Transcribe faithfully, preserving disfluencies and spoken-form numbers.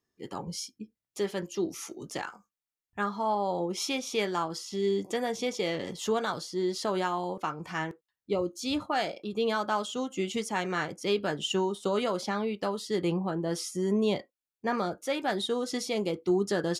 的东西，这份祝福这样。然后谢谢老师，真的谢谢淑文老师受邀访谈，有机会一定要到书局去采买这一本书，所有相遇都是灵魂的思念。那么这一本书是献给读者的